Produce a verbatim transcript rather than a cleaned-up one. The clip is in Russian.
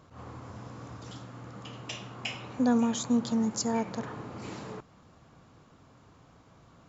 домашний кинотеатр